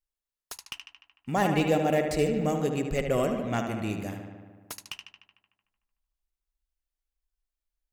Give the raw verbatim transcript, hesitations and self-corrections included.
Ma ndiga marateng' maonge gi pedal mag ndiga.